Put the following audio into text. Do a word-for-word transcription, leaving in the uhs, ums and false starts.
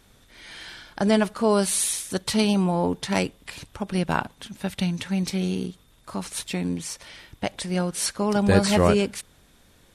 And then, of course, the team will take probably about fifteen, twenty costumes back to the old school, and That's we'll have right. the... Ex-